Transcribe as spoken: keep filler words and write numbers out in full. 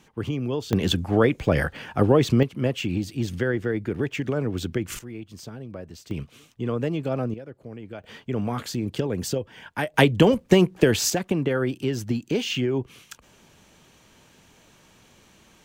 Raheem Wilson is a great player. Uh, Royce Metchie, he's he's very, very good. Richard Leonard was a big free agent signing by this team. You know, and then you got on the other corner, you got, you know, Moxie and Killing. So I, I don't think their secondary is the issue.